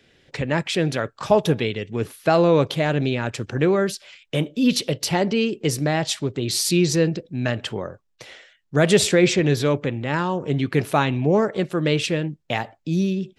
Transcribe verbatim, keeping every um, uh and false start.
Connections are cultivated with fellow Academy entrepreneurs, and each attendee is matched with a seasoned mentor. Registration is open now, and you can find more information at e